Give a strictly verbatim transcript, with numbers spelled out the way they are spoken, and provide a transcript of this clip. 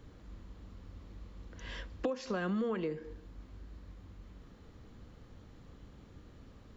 пошлая молли